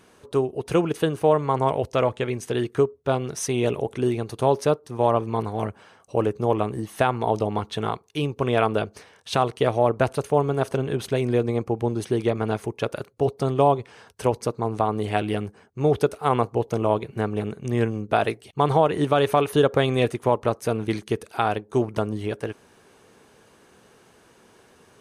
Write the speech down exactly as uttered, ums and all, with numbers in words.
Otroligt fin form. Man har åtta raka vinster i kuppen, C L och ligan totalt sett, varav man har hållit nollan i fem av de matcherna. Imponerande. Schalke har bättrat formen efter den usla inledningen på Bundesliga, men är fortsatt ett bottenlag trots att man vann i helgen mot ett annat bottenlag, nämligen Nürnberg. Man har i varje fall fyra poäng ner till kvalplatsen, vilket är goda nyheter.